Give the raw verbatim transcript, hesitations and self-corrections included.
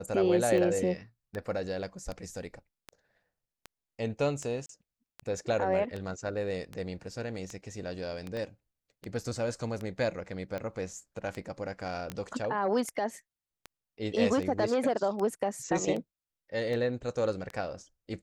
Sí, tatarabuela era sí, sí. de, de por allá de la costa prehistórica. Entonces, entonces claro, A el man, ver. el man sale de, de mi impresora y me dice que si la ayuda a vender. Y pues tú sabes cómo es mi perro, que mi perro pues trafica por acá Dog Chow Ah, Whiskas. y Y eso, y Whiskas también, cerdo. Whiskers. Whiskas Sí, también. sí. Él, él entra a todos los mercados. Y